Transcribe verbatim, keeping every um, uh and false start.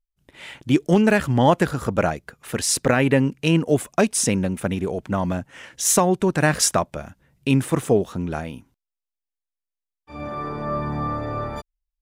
Die onregmatige gebruik, verspreiding en of uitsending van hierdie opname sal tot regstappe en vervolging lei.